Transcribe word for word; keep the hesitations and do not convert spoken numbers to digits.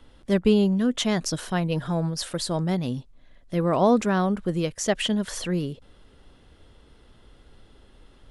There being no chance of finding homes for so many, they were all drowned with the exception of three.